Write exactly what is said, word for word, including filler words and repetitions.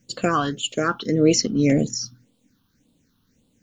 College dropped in recent years.